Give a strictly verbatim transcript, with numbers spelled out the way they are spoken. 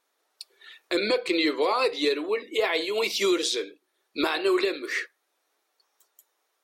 am akken yebɣa ad yerwel i ɛeyyu i t-yurzen, meɛna ulamek.